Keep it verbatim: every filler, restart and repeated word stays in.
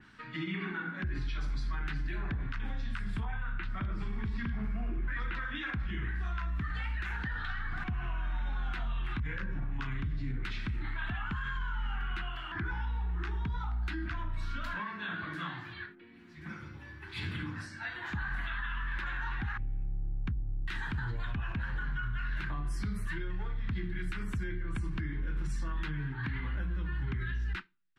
И именно это сейчас мы с вами сделаем. Очень сексуально. Надо запустить губу. Только верхнюю. Это мои девочки. Ладно, погнал. Отсутствие логики и присутствие красоты. Это самое любимое. Это вы.